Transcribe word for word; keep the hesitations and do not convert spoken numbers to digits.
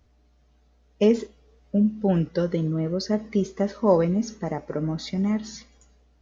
Es un punto de nuevos artistas jóvenes para promocionarse.